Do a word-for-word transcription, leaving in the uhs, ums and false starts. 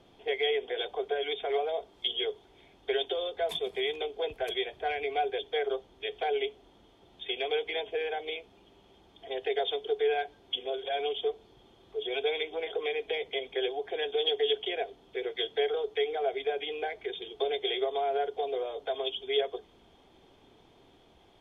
que hay entre la escolta de Luis Salvador y yo. Pero en todo caso, teniendo en cuenta el bienestar animal del perro, de Stanley, si no me lo quieren ceder a mí, en este caso en propiedad, y no le dan uso, pues yo no tengo ningún inconveniente en que le busquen el dueño que ellos quieran, pero que el perro tenga la vida digna que se supone que le íbamos a dar cuando lo adoptamos en su día. Porque...